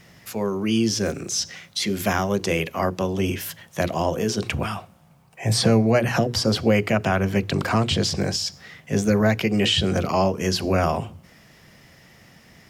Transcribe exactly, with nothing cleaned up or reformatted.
for reasons to validate our belief that all isn't well. And so what helps us wake up out of victim consciousness is the recognition that all is well.